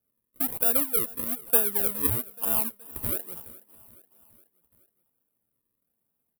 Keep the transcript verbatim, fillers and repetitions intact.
He started working for radio and